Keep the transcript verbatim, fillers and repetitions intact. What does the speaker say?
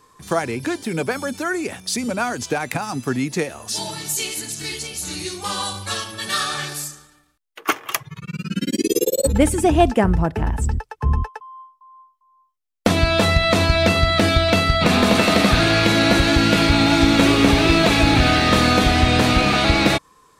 Friday, good through November thirtieth. See Menards dot com for details. More season's greetings to you all from Menards. This is a HeadGum podcast.